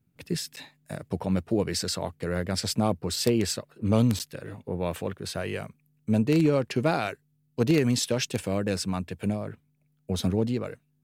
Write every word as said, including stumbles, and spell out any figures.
faktiskt på att komma på vissa saker och är ganska snabb på att se mönster och vad folk vill säga. Men det gör tyvärr, och det är min största fördel som entreprenör och som rådgivare,